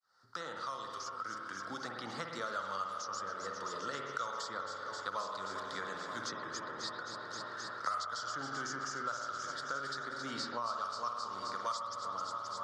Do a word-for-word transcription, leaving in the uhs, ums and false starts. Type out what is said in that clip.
P:n hallitus ryhtyi kuitenkin heti ajamaan sosiaalietujen leikkauksia ja valtionyhtiöiden yksityistämistä. Ranskassa syntyi syksyllä tuhatyhdeksänsataayhdeksänkymmentäviisi laaja lakkoliike vastustamaan